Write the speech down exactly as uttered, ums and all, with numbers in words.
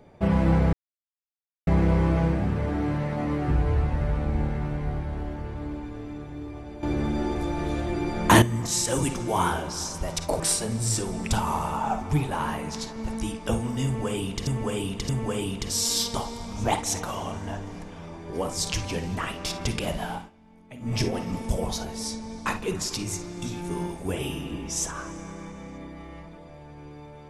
And so it was that Quxan Zultar realized that the only way to way to way to stop Rexicon was to unite together and join forces against his evil ways.